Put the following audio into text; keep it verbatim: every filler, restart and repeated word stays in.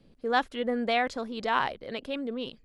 He left it in there till he died, and it came to me.